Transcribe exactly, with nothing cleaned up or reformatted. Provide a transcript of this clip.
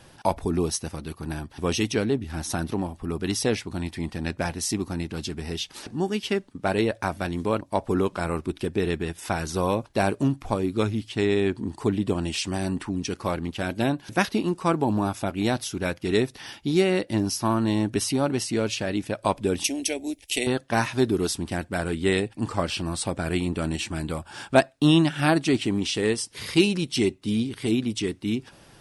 آپولو استفاده کنم. واژه جالبی هست سندروم آپولو، بری سرچ بکنید تو اینترنت، بررسی بکنید راجع بهش. موقعی که برای اولین بار آپولو قرار بود که بره به فضا، در اون پایگاهی که کلی دانشمند تو اونجا کار میکردن، وقتی این کار با موفقیت صورت گرفت، یه انسان بسیار بسیار شریف آبدارچی اونجا بود که قهوه درست میکرد برای این کارشناس‌ها، برای این دانشمندا، و این هر جایی که میشست خیلی جدی خیلی جدی